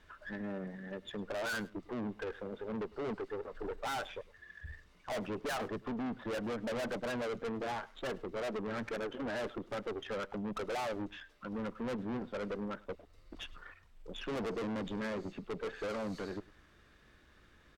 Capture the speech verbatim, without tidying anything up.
eh, centravanti, punte, sono secondo punte, giocano sulle fasce. Oggi è chiaro che tu dici abbiamo sbagliato a prendere Pendà, certo, però dobbiamo anche ragionare sul fatto che c'era comunque Vlahovic, almeno fino a giugno sarebbe rimasto. Nessuno poteva immaginare che si potesse rompere